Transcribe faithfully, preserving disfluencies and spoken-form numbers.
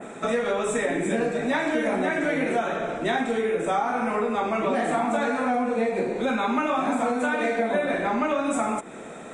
വ്യവസ്ഥയാണ് ഞാൻ ഞാൻ ചോദിക്കട്ടെ സാറേ ഞാൻ ചോദിക്കട്ടെ സാറിനോട് നമ്മൾ സംസാരിക്കണം ഇല്ല നമ്മൾ വന്ന് സംസാരിക്കില്ല നമ്മൾ വന്ന്